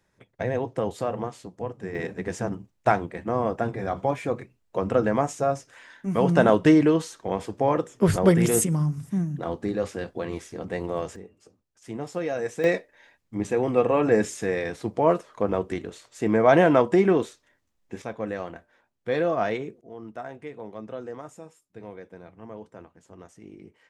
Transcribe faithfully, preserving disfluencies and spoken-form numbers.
A mí me gusta usar más soporte de, de que sean tanques, ¿no? Tanques de apoyo, que- control de masas. Me gusta Ujú. Nautilus como support. Uf, Nautilus, buenísimo. Mm. Nautilus es buenísimo. Tengo, si, si no soy A D C, mi segundo rol es eh, support con Nautilus. Si me banean Nautilus, te saco Leona. Pero ahí un tanque con control de masas tengo que tener. No me gustan los que son así.